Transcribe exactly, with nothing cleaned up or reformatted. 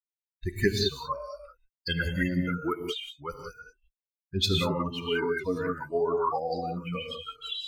to kiss the rod, and the hand that whips with it. It's a noble way of clearing the Lord of all injustice.